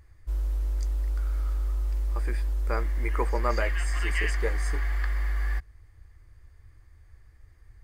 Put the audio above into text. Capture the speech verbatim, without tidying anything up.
Hafiften mikrofondan belki size ses gelsin.